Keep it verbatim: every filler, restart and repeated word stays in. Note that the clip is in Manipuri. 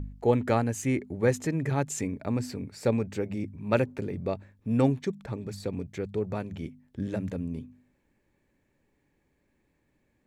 ꯀꯣꯟꯀꯥꯟ ꯑꯁꯤ ꯋꯦꯁꯇꯔꯟ ꯘꯥꯠꯁꯤꯡ ꯑꯃꯁꯨꯡ ꯁꯃꯨꯗ꯭ꯔꯒꯤ ꯃꯔꯛꯇ ꯂꯩꯕ ꯅꯣꯡꯆꯨꯞ ꯊꯪꯕ ꯁꯃꯨꯗ꯭ꯔ ꯇꯣꯔꯕꯥꯟꯒꯤ ꯂꯝꯗꯝꯅꯤ꯫